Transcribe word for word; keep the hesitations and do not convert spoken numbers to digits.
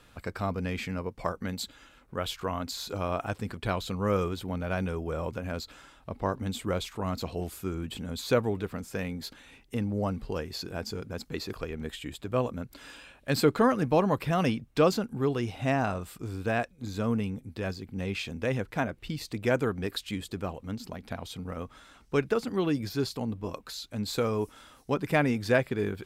like a combination of apartments, restaurants. Uh, I think of Towson Rose, one that I know well, that has apartments, restaurants, a Whole Foods, you know, several different things in one place. That's a that's basically a mixed-use development. And so currently Baltimore County doesn't really have that zoning designation. They have kind of pieced together mixed-use developments like Towson Row, but it doesn't really exist on the books. And so what the county executive